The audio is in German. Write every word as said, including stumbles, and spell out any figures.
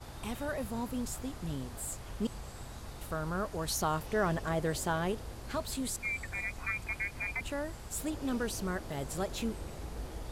Ever-evolving sleep needs. Firmer or softer on either side helps you. Sleep Number smart beds let you